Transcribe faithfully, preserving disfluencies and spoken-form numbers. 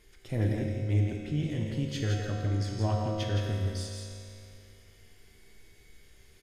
Kennedy made the P and P chair company's rocking chair famous.